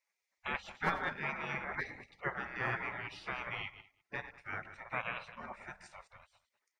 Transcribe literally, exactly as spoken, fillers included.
Das Formulierung nicht übernahme Maschine entwirkt das unverzüglich.